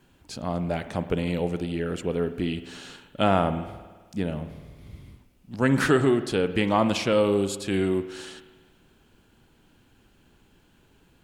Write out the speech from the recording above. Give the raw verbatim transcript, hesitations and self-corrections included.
on that company over the years, whether it be, um, you know, ring crew to being on the shows to